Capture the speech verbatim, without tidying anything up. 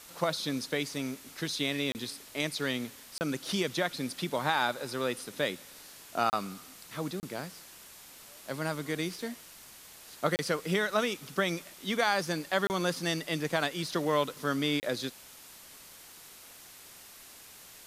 questions facing Christianity and just answering some of the key objections people have as it relates to faith. Um, how we doing, guys? Everyone have a good Easter? Okay, so here, let me bring you guys and everyone listening into kind of Easter world for me as just